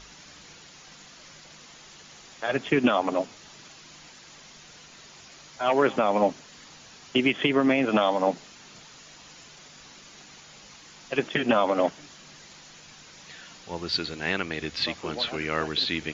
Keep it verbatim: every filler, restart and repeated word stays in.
Attitude nominal. Power is nominal. P V C remains nominal. Attitude nominal. Well, this is an animated sequence. We are receiving